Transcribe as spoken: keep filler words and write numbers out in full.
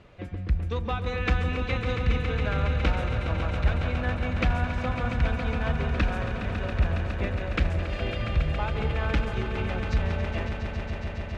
To Babylon, get your people now fast. Some are skanking at the dark, some are skanking at the light. Get the dance, get the dance. Babylon, give me a chance.